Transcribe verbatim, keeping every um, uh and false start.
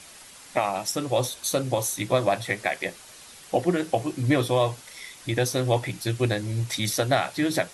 啊，生活生活习惯完全改变。我不能，我不没有说你的生活品质不能提升啊，就是想